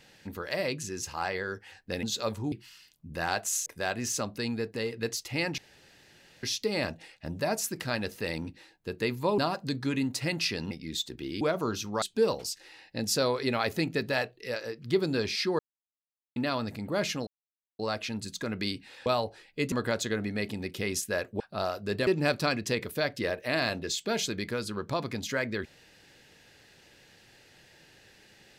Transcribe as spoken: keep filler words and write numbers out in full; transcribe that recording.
for eggs is higher than of who. That's that is something that they that's tangible. Understand, and that's the kind of thing that they vote, not the good intention it used to be. Whoever's writes bills, and so you know, I think that that uh, given the short now in the congressional elections, it's going to be well. It, Democrats are going to be making the case that uh, the Dem- didn't have time to take effect yet, and especially because the Republicans dragged their